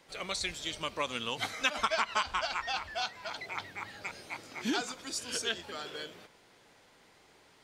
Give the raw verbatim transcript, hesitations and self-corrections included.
I must introduce my brother-in-law. As a Bristol City fan, then.